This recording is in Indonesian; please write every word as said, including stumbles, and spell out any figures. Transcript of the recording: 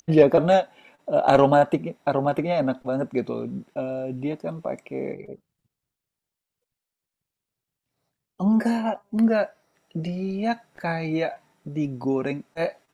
Ya karena eh, aromatik aromatiknya enak banget gitu. Eh, dia kan pakai enggak, enggak. Dia kayak digoreng eh